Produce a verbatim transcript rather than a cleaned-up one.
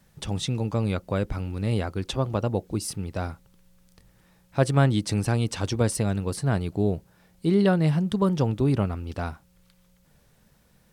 정신건강의학과에 방문해 약을 처방받아 먹고 있습니다. 하지만 이 증상이 자주 발생하는 것은 아니고 일 년에 한두 번 정도 일어납니다.